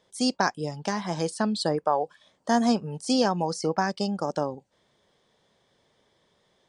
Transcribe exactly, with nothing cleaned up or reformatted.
知白楊街係喺深水埗，但係唔知有冇小巴經嗰度